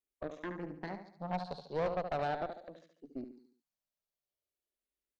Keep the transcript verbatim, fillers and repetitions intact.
Els convidats d'una sessió de paràgrafs exquisits.